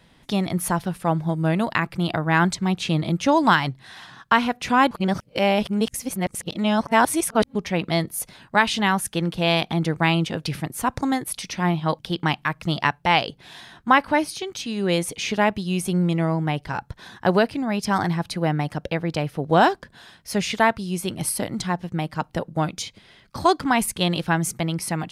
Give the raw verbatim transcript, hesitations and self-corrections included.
skin and suffer from hormonal acne around my chin and jawline. I have tried treatments, Rationale skincare, and a range of different supplements to try and help keep my acne at bay. My question to you is, should I be using mineral makeup? I work in retail and have to wear makeup every day for work, so should I be using a certain type of makeup that won't clog my skin if I'm spending so much